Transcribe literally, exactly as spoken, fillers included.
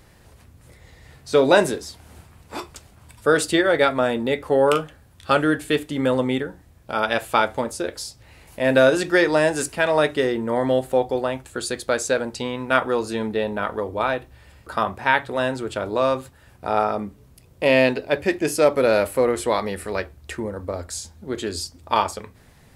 So lenses. First here I got my Nikkor one hundred fifty millimeter uh, f five point six. And uh, this is a great lens. It's kind of like a normal focal length for six by seventeen. Not real zoomed in, not real wide. Compact lens, which I love. Um, and I picked this up at a photo swap meet for like two hundred bucks, which is awesome.